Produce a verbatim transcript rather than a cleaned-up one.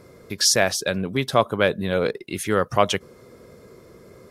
success. And we talk about, you know, if you're a project